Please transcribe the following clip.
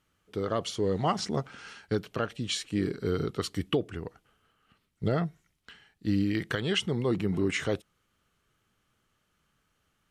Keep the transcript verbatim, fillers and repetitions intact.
Это рапсовое масло, это практически, так сказать, топливо. Да? И, конечно, многим бы очень хотелось